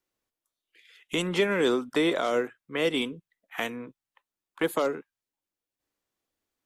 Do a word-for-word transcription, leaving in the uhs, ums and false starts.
In general they are marine and prefer